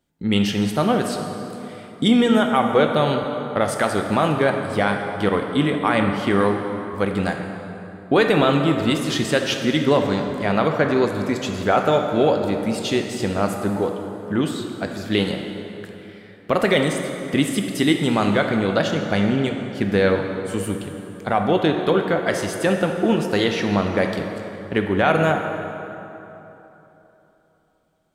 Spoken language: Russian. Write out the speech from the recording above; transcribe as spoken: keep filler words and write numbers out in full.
меньше не становится. Именно об этом рассказывает манга «Я герой» или I'm Hero в оригинале. У этой манги двести шестьдесят четыре главы, и она выходила с две тысячи девятого по две тысячи семнадцатый год, плюс ответвление. Протагонист, тридцатипятилетний мангака-неудачник по имени Хидео Сузуки, работает только ассистентом у настоящего мангаки, регулярно